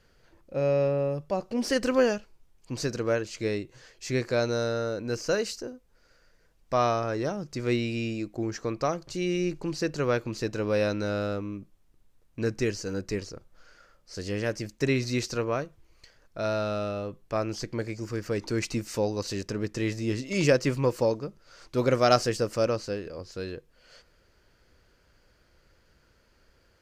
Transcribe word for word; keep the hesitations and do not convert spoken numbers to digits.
Uh, pá, comecei a trabalhar. Comecei a trabalhar, cheguei, cheguei cá na, na sexta. Pá, yeah, estive aí com os contactos e comecei a trabalhar. Comecei a trabalhar na, na terça, na terça. Ou seja, já tive três dias de trabalho. Uh, pá, não sei como é que aquilo foi feito. Hoje tive folga, ou seja, trabalhei três dias e já tive uma folga. Estou a gravar à sexta-feira, ou seja, ou seja